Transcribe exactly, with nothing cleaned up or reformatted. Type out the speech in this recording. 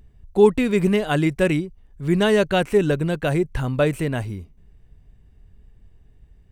कोटी विघ्ने आली तरी विनायकाचे लग्न काही थांबायचे नाही.